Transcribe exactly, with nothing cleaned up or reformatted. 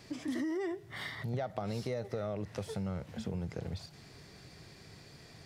Japanin kielto on ollut tuossa noin suunnitelmissa.